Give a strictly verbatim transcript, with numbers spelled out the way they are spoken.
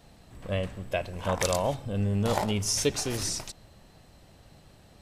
And that didn't help at all. And then that needs sixes.